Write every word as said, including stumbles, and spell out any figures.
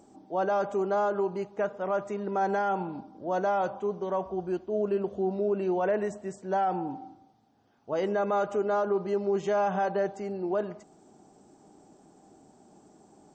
ولا تنال بكثرة المنام ولا تدرك بطول الخمول ولا الاستسلام، وإنما تنال بمجاهدة والتزام